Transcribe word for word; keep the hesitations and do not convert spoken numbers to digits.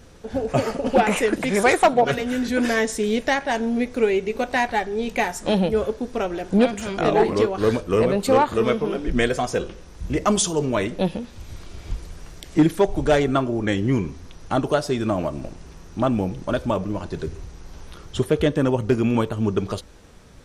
waa seen fixe sa bopp ne ñun journalistes yi taataan micro yi di ko taataan ñiy kaas. ñoo ëpp problème. ñut dañ ci wax dañ ci wax loolu mooy problème bi mais l'essentiel li am solo mooy. il faut que gars yi nangu ne ñun en tout cas Seydina Omar moom man moom honnêtement bu ñu waxante dëgg su fekkente ne wax dëgg moom mooy tax mu dem kaso.